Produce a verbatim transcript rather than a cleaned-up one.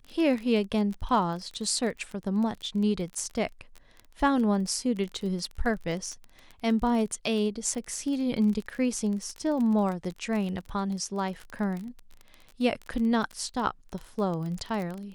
Here he again paused to search for the much-needed stick, found one suited to his purpose, and by its aid succeeded in decreasing still more the drain upon his life current, yet could not stop the flow entirely.